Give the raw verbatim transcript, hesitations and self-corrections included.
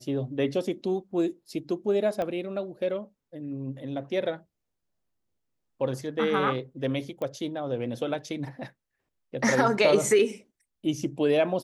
De hecho, si tú, si tú pudieras abrir un agujero en, en la Tierra, por decir de, de México a China o de Venezuela a China, ok, sí. Y si pudiéramos